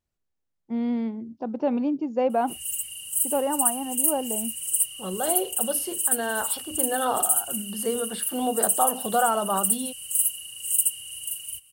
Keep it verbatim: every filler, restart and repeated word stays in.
امم طب بتعمليه انت ازاي بقى؟ في طريقة معينة ليه ولا ايه؟ والله بصي، انا حته ان انا زي ما بشوف ان هم بيقطعوا الخضار على بعضيه